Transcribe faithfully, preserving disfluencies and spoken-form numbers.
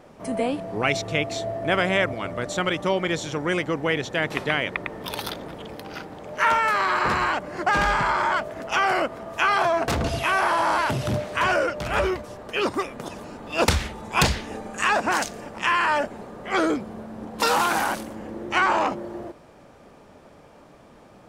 Today? Rice cakes? Never had one, but somebody told me this is a really good way to start your diet. Ah! Ah! Ah! Ah! Ah! Ah!